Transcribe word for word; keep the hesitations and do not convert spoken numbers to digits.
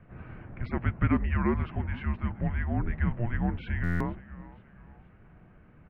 que s'ha fet per a millorar les condicions del polígon i que el polígon sigui